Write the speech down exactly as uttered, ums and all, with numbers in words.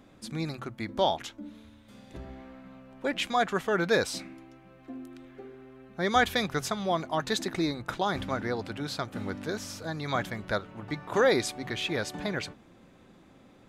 Its meaning could be bought, which might refer to this. Now you might think that someone artistically inclined might be able to do something with this, and you might think that it would be Grace because she has painter's